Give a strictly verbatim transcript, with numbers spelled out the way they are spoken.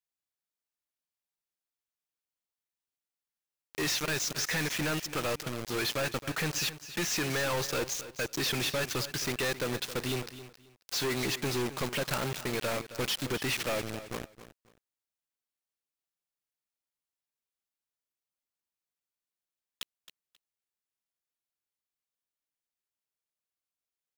Ich weiß, du bist keine Finanzberaterin und so, ich weiß, aber du kennst dich ein bisschen mehr aus als, als ich und ich weiß, du hast ein bisschen Geld damit verdient. Deswegen, ich bin so ein kompletter Anfänger, da wollte ich lieber dich fragen.